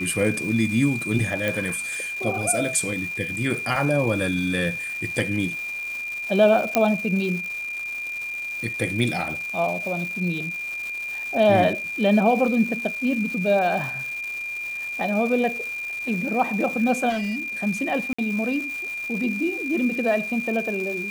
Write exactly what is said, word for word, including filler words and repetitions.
وشوية تقول لي دي وتقول لي عليها تنافس. طب هسألك سؤال، التخدير أعلى ولا ال- التجميل؟ لا لا طبعا التجميل. التجميل أعلى. اه طبعا التجميل. امم. آه لان هو برضو انت التقدير بتبقى يعني هو بيقول لك الجراح بياخد مثلا خمسين ألف من المريض، وبيدي يرمي كده ألفين ثلاثة